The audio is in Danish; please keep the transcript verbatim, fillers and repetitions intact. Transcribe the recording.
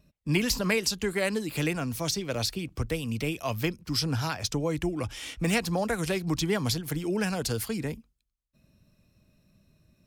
Niels, normalt så dykker jeg ned i kalenderen for at se, hvad der er sket på dagen i dag, og hvem du sådan har af store idoler. Men her til morgen, der kan jeg slet ikke motivere mig selv, fordi Ole han har jo taget fri i dag.